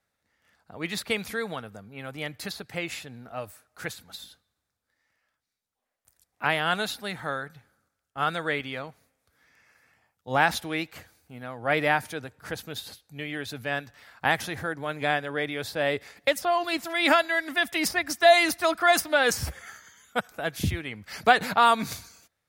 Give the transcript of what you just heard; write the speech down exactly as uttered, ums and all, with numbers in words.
Uh, we just came through one of them, you know, the anticipation of Christmas. I honestly heard on the radio last week, you know, right after the Christmas New Year's event, I actually heard one guy on the radio say, "It's only three hundred fifty-six days till Christmas." That'd shoot him. But um,